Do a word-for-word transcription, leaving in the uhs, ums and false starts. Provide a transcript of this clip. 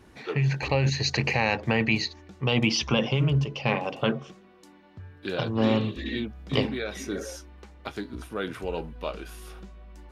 Who's the closest to Cad? Maybe maybe split him into Cad, hope. Yeah, and then U- U- yeah. U B S is, I think, it's range one on both.